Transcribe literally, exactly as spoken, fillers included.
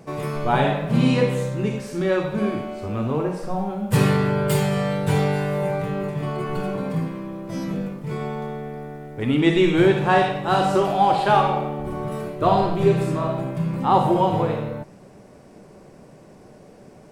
weil die jetzt nix mehr will, sondern alles kann. Wenn ich mir die Welt halt auch so anschaue, dann wird's mir auf einmal